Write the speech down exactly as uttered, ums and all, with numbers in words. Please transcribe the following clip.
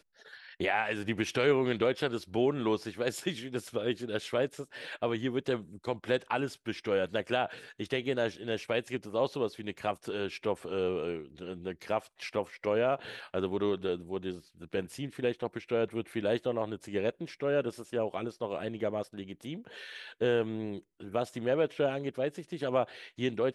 Ja, also die Besteuerung in Deutschland ist bodenlos. Ich weiß nicht, wie das bei euch in der Schweiz ist, aber hier wird ja komplett alles besteuert. Na klar, ich denke, in der, in der Schweiz gibt es auch sowas wie eine Kraftstoff, äh, eine Kraftstoffsteuer, also wo du, wo das Benzin vielleicht noch besteuert wird, vielleicht auch noch eine Zigarettensteuer. Das ist ja auch alles noch einigermaßen legitim. Ähm, was die Mehrwertsteuer angeht, weiß ich nicht, aber hier in Deutschland